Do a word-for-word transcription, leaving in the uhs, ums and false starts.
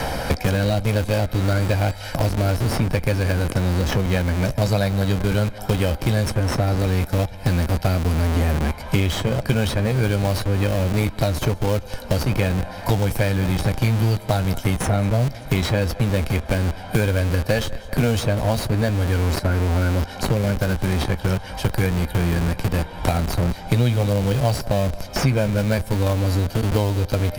Meg kell ellátni, illetve el tudnánk, de hát az már szinte kezelhetetlen az a sok gyermek, mert az a legnagyobb öröm, hogy a kilencven százaléka ennek a tábornak gyermek. És különösen öröm az, hogy a néptánc csoport az igen komoly fejlődésnek indult, mármint létszámban, és ez mindenképpen örvendetes. Különösen az, hogy nem Magyarországról, hanem a szolványtelepülésekről és a környékről jönnek ide táncon. Én úgy gondolom, hogy azt a szívemben megfogalmazott dolgot, amit